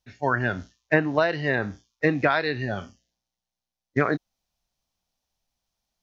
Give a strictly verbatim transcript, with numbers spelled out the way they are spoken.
before him and led him and guided him. You know,